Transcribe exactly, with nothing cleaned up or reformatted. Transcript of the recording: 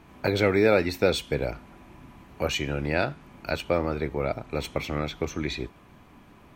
Exhaurida la llista d'espera, o si no n'hi ha, es poden matricular les persones que ho sol·licitin.